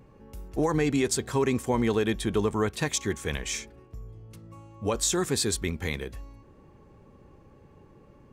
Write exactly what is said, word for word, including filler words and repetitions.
Or maybe it's a coating formulated to deliver a textured finish. What surface is being painted?